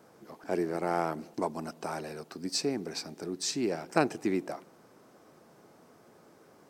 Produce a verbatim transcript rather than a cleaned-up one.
Arriverà Babbo Natale l'otto dicembre, Santa Lucia, tante attività.